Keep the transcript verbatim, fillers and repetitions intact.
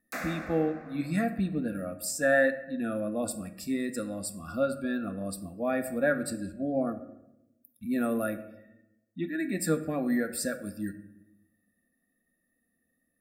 people, you have people that are upset. You know, I lost my kids, I lost my husband, I lost my wife, whatever, to this war. You know, like, you're going to get to a point where you're upset with your